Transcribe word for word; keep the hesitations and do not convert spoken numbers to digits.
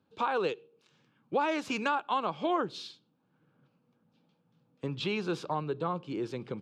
Pilate, why is he not on a horse? And Jesus on the donkey is in complete